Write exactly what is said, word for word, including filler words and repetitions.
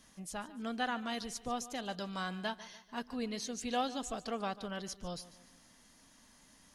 non darà mai risposte alla domanda a cui nessun filosofo ha trovato una risposta.